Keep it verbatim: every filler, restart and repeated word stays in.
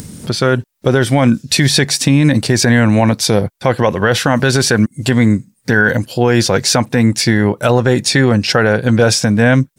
episode. But there's one, two sixteen, in case anyone wanted to talk about the restaurant business and giving their employees like something to elevate to and try to invest in them.